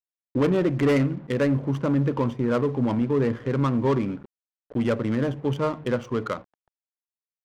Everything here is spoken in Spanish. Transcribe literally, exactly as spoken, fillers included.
Werner Green era injustamente considerado como amigo de Hermann Göring, cuya primera esposa era sueca.